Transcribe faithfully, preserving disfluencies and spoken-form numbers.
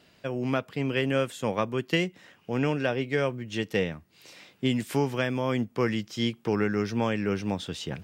où MaPrimeRénov' sont rabotés au nom de la rigueur budgétaire. Il faut vraiment une politique pour le logement et le logement social.